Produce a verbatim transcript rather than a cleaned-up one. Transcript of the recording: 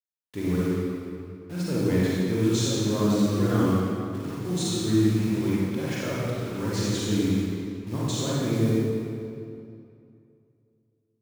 As they went, there was a sudden rise in the ground, and the horses breathing heavily dashed up at racing speed, not slackening their